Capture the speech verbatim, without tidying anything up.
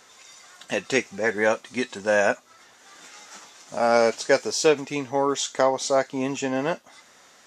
Had to take the battery out to get to that. Uh, it's got the seventeen horse Kawasaki engine in it.